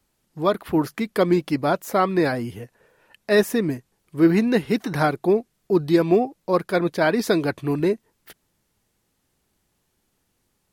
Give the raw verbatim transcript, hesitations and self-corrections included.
Workforce की कमी की बात सामने आई है। ऐसे में विभिन्न हितधारकों, उद्यमों और कर्मचारी संगठनों ने